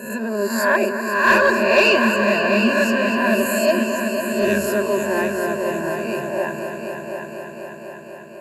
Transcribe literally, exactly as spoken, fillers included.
Circle back.